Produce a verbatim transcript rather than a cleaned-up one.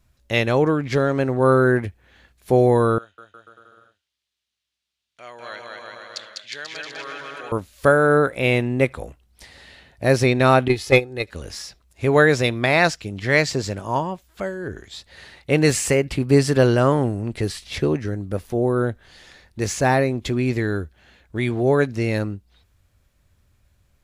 an older German word for all right, German word for fur and nickel, as a nod to Saint Nicholas. He wears a mask and dresses in all furs, and is said to visit alone because children, before deciding to either reward them